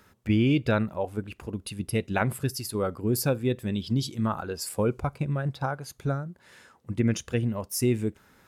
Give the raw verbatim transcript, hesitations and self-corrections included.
B, dann auch wirklich Produktivität langfristig sogar größer wird, wenn ich nicht immer alles vollpacke in meinen Tagesplan und dementsprechend auch C, wirklich